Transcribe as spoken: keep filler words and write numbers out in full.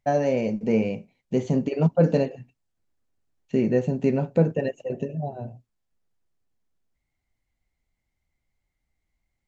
de, de, de sentirnos pertenecientes, sí, de sentirnos pertenecientes a...